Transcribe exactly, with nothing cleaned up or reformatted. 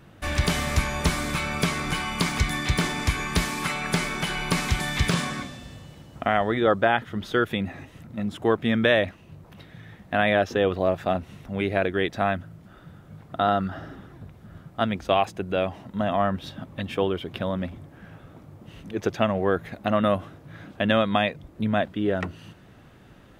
All right, we are back from surfing in Scorpion Bay, and I gotta say it was a lot of fun. We had a great time. Um, I'm exhausted though. My arms and shoulders are killing me. It's a ton of work. I don't know. I know it might. You might be um,